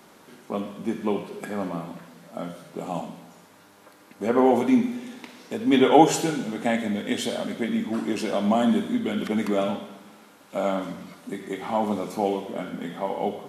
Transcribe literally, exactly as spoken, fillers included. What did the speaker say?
Want dit loopt helemaal uit de hand. We hebben bovendien het Midden-Oosten. We kijken naar Israël. Ik weet niet hoe Israël-minded u bent, dat ben ik wel. Um, ik, ik hou van dat volk en ik hou ook